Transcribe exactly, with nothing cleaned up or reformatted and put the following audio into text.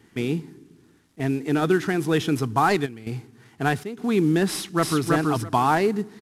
me, and in other translations, abide in me. And I think we misrepresent abide